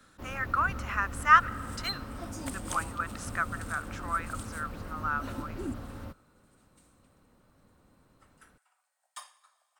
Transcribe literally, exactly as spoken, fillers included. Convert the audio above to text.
They are going to have salmon, too, the boy who had discovered about Troy observed in a loud voice.